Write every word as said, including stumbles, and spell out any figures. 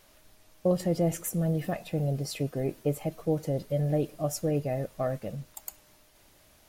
Autodesk's manufacturing industry group is headquartered in Lake Oswego, Oregon.